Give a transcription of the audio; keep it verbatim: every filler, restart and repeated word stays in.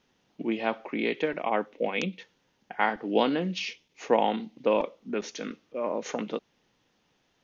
we have created our point at one inch from the distance uh, from the